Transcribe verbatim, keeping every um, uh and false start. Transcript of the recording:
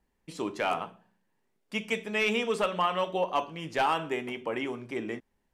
सोचा कि कितने ही मुसलमानों को अपनी जान देनी पड़ी उनके लिंच